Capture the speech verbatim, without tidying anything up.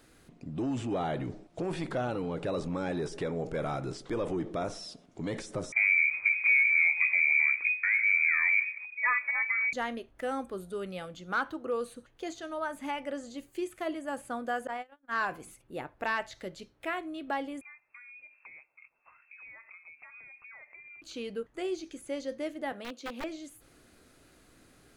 do usuário. Como ficaram aquelas malhas que eram operadas pela Voipaz? Como é que está? Jaime Campos, do União de Mato Grosso, questionou as regras de fiscalização das aeronaves e a prática de canibalização desde que seja devidamente registrado.